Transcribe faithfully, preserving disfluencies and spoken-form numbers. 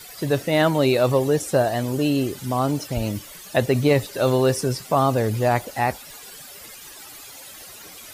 to the family of Alyssa and Lee Montaigne at the gift of Alyssa's father, Jack Atkins.